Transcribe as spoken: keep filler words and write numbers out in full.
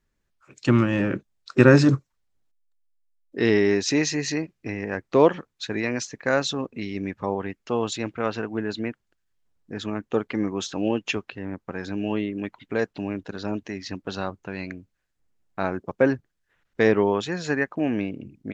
¿Qué me quiera decir? Eh, sí, sí, sí, eh, actor sería en este caso y mi favorito siempre va a ser Will Smith. Es un actor que me gusta mucho, que me parece muy, muy completo, muy interesante y siempre se adapta bien al papel. Pero sí, ese sería como mi, mi